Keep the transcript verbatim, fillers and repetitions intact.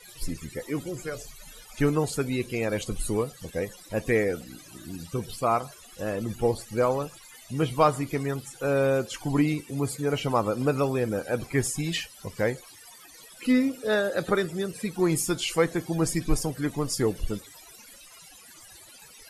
específica. Eu confesso que eu não sabia quem era esta pessoa, ok? Até tropeçar uh, no post dela, mas basicamente uh, descobri uma senhora chamada Madalena Abcacis, ok? Que uh, aparentemente ficou insatisfeita com uma situação que lhe aconteceu. Portanto,